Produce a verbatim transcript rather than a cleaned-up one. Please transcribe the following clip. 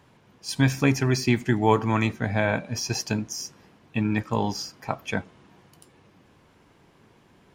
Smith later received reward money for her assistance in Nichols' capture.